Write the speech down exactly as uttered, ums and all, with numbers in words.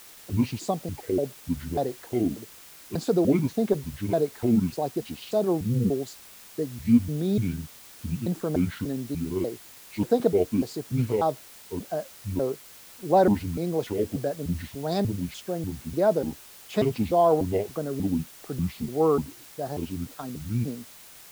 This is something called the genetic code. And so the way you think of the genetic code is like it's a set of rules that give meaning to the information in D N A. So think about this. If you have uh, you know, letters in the English alphabet and just randomly string them together, chances are we're not going to really produce a word that has any kind of meaning.